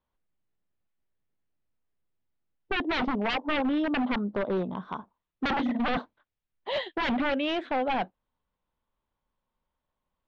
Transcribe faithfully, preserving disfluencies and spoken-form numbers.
คือหมายถึงว่าโทนี่มันทำตัวเองอะค่ะมันเหมือนโทนี่เขาแบบ